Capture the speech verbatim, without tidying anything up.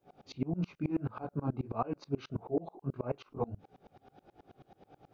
Als Jungspielen hat man die Wahl zwischen Hoch- und Weitsprung.